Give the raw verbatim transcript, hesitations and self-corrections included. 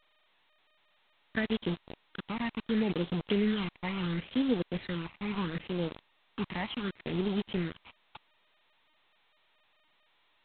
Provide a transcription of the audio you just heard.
правительство, которое таким образом применяет военную силу в отношении своего населения, утрачивает свою легитимность.